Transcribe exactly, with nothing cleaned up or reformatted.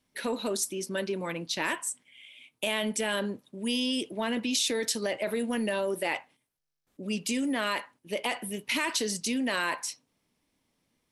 co-host these Monday morning chats. And um, we want to be sure to let everyone know that we do not, the, the patches do not